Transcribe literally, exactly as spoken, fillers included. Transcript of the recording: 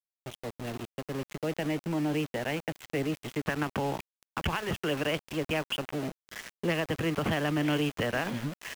αυτό την αλήθεια. Το λεξικό ήταν έτοιμο νωρίτερα, είχα καθυστερήσεις, ήταν από, από άλλες πλευρές, γιατί άκουσα που λέγατε πριν το θέλαμε νωρίτερα. Mm-hmm.